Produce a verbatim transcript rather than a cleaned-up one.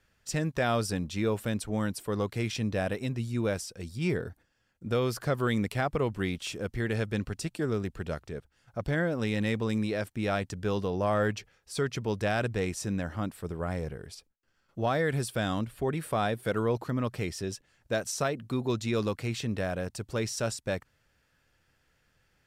ten thousand geofence warrants for location data in the U S a year. Those covering the Capitol breach appear to have been particularly productive, apparently enabling the F B I to build a large, searchable database in their hunt for the rioters. Wired has found forty-five federal criminal cases that cite Google geolocation data to place suspects